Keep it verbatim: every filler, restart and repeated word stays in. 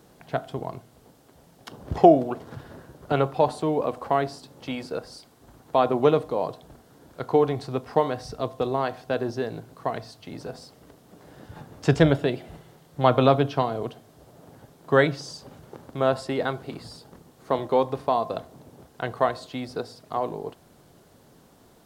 Chapter one. Paul, an apostle of Christ Jesus, by the will of God, according to the promise of the life that is in Christ Jesus. To Timothy, my beloved child, grace, mercy, and peace from God the Father and Christ Jesus our Lord.